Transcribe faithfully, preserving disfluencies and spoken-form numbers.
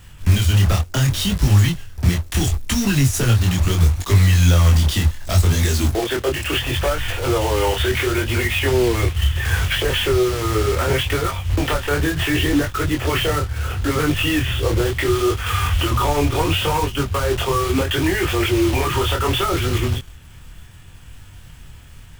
Ne soyez pas inquiet pour lui, mais pour tous les salariés du club, comme il l'a indiqué à Fabien Gazot. On ne sait pas du tout ce qui se passe. Alors euh, on sait que la direction euh, cherche euh, un acheteur. On passe à la D C G mercredi prochain, le vingt-six, avec euh, de grandes, grandes chances de ne pas être euh, maintenu. Enfin, je, moi je vois ça comme ça. Je, je...